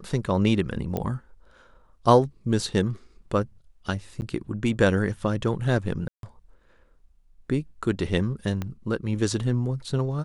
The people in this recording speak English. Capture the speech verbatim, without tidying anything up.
think I'll need him anymore. I'll miss him, but I think it would be better if I don't have him now. Be good to him and let me visit him once in a while.